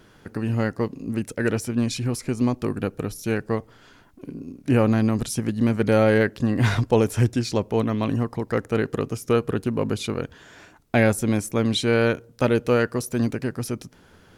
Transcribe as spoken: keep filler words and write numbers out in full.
takového jako víc agresivnějšího schizmatu, kde prostě jako jo, najednou prostě vidíme videa, jak policajti šlapou na malýho kluka, který protestuje proti Babišovi. A já si myslím, že tady to jako stejně tak, jako se to